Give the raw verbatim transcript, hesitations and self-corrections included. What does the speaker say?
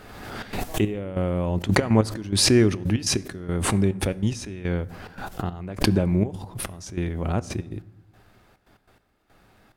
Et euh, en tout cas, moi, ce que je sais aujourd'hui, c'est que fonder une famille, c'est euh, un acte d'amour. Enfin, c'est voilà, c'est